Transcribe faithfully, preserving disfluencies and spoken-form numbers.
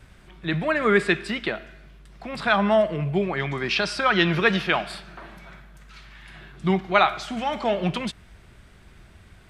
Les bons et les mauvais sceptiques, contrairement aux bons et aux mauvais chasseurs, il y a une vraie différence. Donc voilà, souvent quand on tombe